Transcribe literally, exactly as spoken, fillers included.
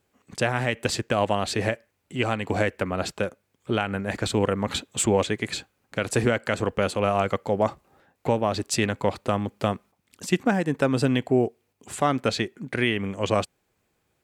sehän heittäisi sitten Avanancin he, ihan niin kuin heittämällä sitten lännen ehkä suurimmaksi suosikiksi. Kyllä se hyökkäys rupeaisi olemaan aika kova, kova sitten siinä kohtaa, mutta sitten mä heitin tämmöisen niin kuin fantasy dreaming osasta.